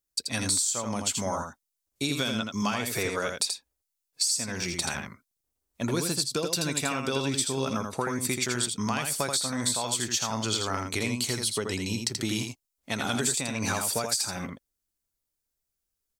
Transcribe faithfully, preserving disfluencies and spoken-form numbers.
and so much more. Even my favorite, Synergy Time. And with its built-in accountability tool and reporting features, MyFlexLearning solves your challenges around getting kids where they need to be and understanding how FlexTime